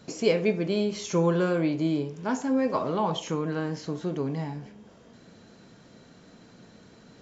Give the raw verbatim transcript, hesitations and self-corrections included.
see everybody stroller already last time where got a lot of strollers also don't have